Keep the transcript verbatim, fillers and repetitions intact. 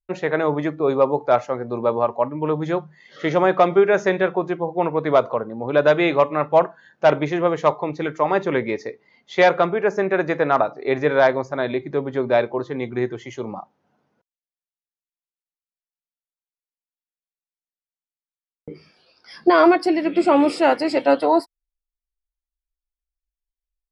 সেখানে অভিযুক্ত অভিভাবক তার সঙ্গে দুর্ব্যবহার করেন বলে অভিযোগ। সেই সময় কম্পিউটার সেন্টার কর্তৃপক্ষ কোনো প্রতিবাদ করেনি। মহিলা দাবি, এই ঘটনার পর তার বিশেষভাবে সক্ষম ছেলে ট্রমায় চলে গিয়েছে, সে আর কম্পিউটার সেন্টারে যেতে নারাজ। এর জেরে রায়গঞ্জ থানায় লিখিত অভিযোগ দায়ের করেছে নিগৃহীত শিশুর মা। না, আমার ছেলের একটু সমস্যা আছে, সেটা হচ্ছে ও